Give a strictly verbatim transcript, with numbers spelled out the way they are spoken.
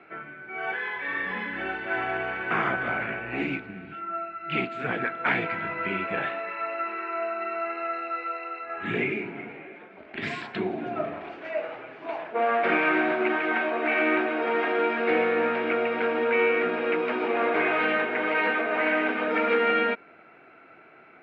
Aber Leben geht seine eigenen Wege. Leben bist du.